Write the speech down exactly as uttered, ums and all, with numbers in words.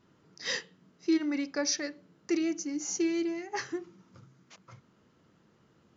фильм рикошет третья серия